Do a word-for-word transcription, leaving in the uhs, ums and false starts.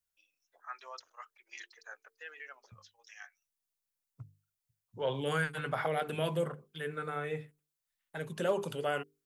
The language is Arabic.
عندي وقت فراغ كبير كده. انت بتعمل ايه لما تبقى فاضي يعني؟ والله انا بحاول على قد ما اقدر، لان انا ايه، انا كنت الاول كنت بضيع الوقت